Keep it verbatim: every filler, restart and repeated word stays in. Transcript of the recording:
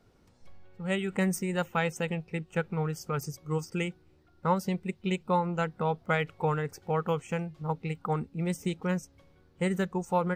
So here you can see the five second clip Chuck Norris versus Bruce Lee. Now simply click on the top right corner export option. Now click on image sequence. Here is the two format